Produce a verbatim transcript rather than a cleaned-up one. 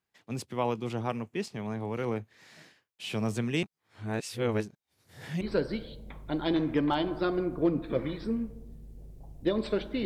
Вони співали дуже гарну пісню, вони говорили, що на землі Dieser sich an einen gemeinsamen Grund verwiesen, der uns versteht.